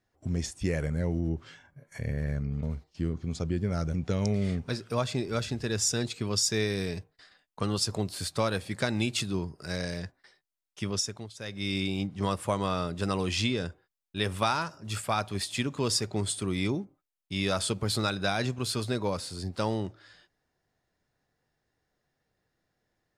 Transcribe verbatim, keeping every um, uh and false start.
o mestiere, né? O, é, que, eu, que eu não sabia de nada. Então... Mas eu acho, eu acho interessante que você, quando você conta sua história, fica nítido é, que você consegue, de uma forma de analogia, levar, de fato, o estilo que você construiu e a sua personalidade para os seus negócios. Então...